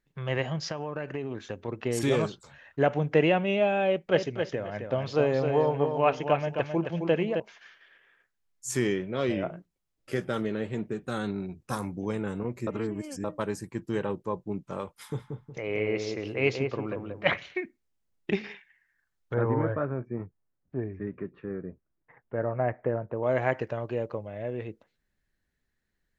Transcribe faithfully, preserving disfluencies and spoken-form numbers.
me deja un sabor agridulce porque Sí, yo no, s- es- la puntería mía es pésima, Esteban. Entonces, un juego que básicamente full puntería, sí, ¿no? me Y da. que también hay gente tan, tan buena, ¿no? Que otra vez Sí, parece que tuviera autoapuntado. es el, es el problemita. Así Pero me bueno, pasa, sí. sí. Sí, qué chévere. Pero nada, Esteban, te voy a dejar que tengo que ir a comer, ¿eh, viejito?